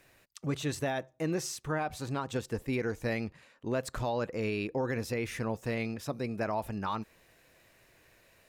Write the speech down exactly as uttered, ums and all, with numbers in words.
which is that, and this perhaps is not just a theater thing, let's call it a organizational thing, something that often non